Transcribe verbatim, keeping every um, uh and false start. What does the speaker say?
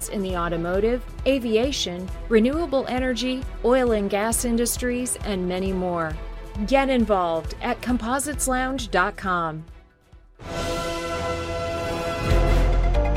in the automotive, aviation, renewable energy, oil and gas industries, and many more. Get involved at composites lounge dot com.